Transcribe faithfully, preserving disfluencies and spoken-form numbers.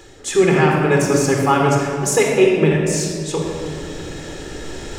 two and a half minutes, let's say five minutes, let's say eight minutes. So